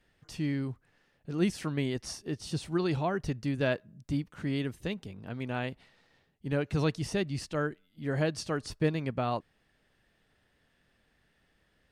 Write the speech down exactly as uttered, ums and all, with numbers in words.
to, at least for me, it's it's just really hard to do that deep creative thinking. I mean, I, you know, because like you said, you start, your head starts spinning about